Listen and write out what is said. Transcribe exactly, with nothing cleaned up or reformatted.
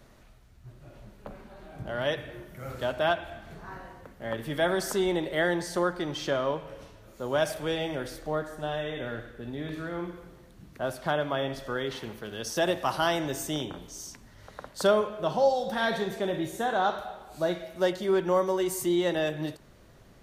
All right? Got that? All right. If you've ever seen an Aaron Sorkin show, The West Wing or Sports Night or The Newsroom, that's kind of my inspiration for this. Set it behind the scenes. So the whole pageant's going to be set up like, like you would normally see in a